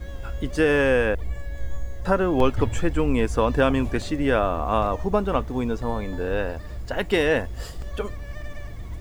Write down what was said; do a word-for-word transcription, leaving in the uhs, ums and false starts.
이제 카타르 월드컵 최종 예선 대한민국 대 시리아 아, 후반전 앞두고 있는 상황인데 짧게 좀